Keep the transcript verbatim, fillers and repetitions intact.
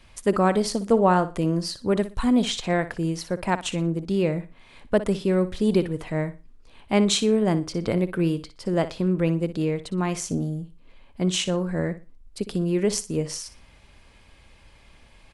The goddess of the wild things would have punished Heracles for capturing the deer, but the hero pleaded with her, and she relented and agreed to let him bring the deer to Mycenae and show her to King Eurystheus.